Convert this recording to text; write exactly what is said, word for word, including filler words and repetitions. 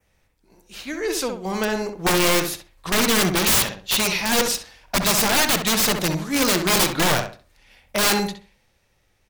Here is a woman with great ambition. She has a desire to do something really, really good. And